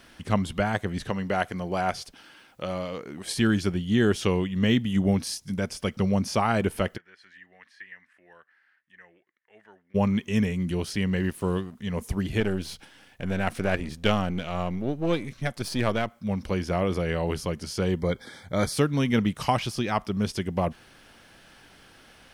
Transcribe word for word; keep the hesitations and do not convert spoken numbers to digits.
he comes back, if he's coming back in the last uh, series of the year. So you, maybe you won't. That's like the one side effect of this is you won't see him for, you know, over one inning. You'll see him maybe for, you know, three hitters. And then after that, he's done. Um, we'll, we'll have to see how that one plays out, as I always like to say. But uh, certainly going to be cautiously optimistic about